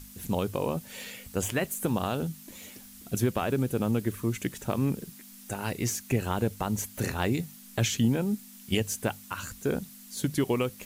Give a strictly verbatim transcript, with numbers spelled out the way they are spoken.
ist Neubauer. Das letzte Mal, als wir beide miteinander gefrühstückt haben, da ist gerade Band drei erschienen. Jetzt der achte Südtiroler